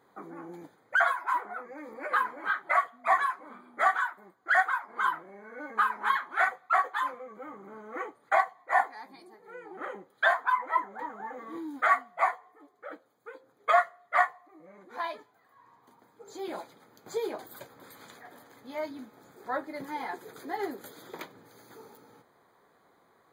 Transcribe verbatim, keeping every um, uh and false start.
Hey, chill, chill. Yeah, you broke it in half. Move.